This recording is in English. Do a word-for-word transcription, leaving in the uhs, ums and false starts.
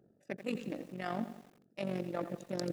expectation is, you know, and you don't put your feelings